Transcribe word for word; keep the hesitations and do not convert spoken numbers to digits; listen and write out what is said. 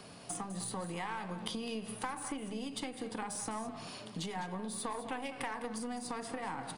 de solo e água que facilite a infiltração de água no solo para a recarga dos lençóis freáticos.